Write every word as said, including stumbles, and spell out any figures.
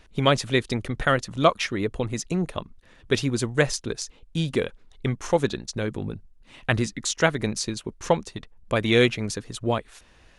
He might have lived in comparative luxury upon his income, but he was a restless, eager, improvident nobleman, and his extravagances were prompted by the urgings of his wife.